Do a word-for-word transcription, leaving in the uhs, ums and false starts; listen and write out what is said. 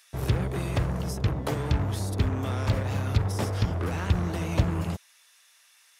There is a ghost in my house rattling.